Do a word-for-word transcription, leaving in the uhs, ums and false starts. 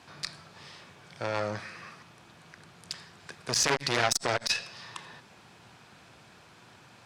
Uh, the safety aspect.